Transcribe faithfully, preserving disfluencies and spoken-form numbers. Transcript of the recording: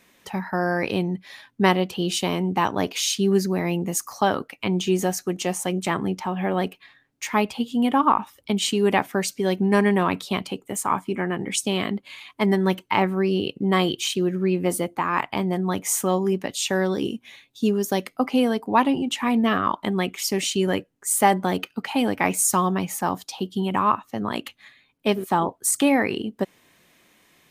to her in meditation that like she was wearing this cloak, and Jesus would just like gently tell her like, try taking it off. And she would at first be like, no, no, no, I can't take this off. You don't understand. And then like every night she would revisit that. And then like slowly but surely he was like, okay, like, why don't you try now? And like, so she like said like, okay, like I saw myself taking it off and like, it felt scary, but